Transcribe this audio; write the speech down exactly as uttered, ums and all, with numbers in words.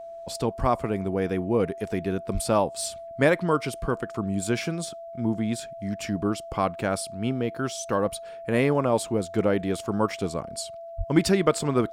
still profiting the way they would if they did it themselves. Matic merch is perfect for musicians, movies, YouTubers, podcasts, meme makers, startups, and anyone else who has good ideas for merch designs. Let me tell you about some of the